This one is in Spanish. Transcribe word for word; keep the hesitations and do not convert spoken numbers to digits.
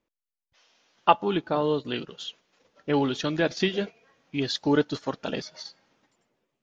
Ha publicado dos libros: "Evolución de arcilla" y "Descubre tus fortalezas".